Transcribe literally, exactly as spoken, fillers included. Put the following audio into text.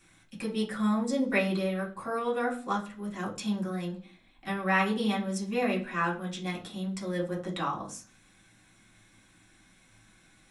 It could be combed and braided, or curled or fluffed without tingling, and Raggedy Ann was very proud when Jeanette came to live with the dolls.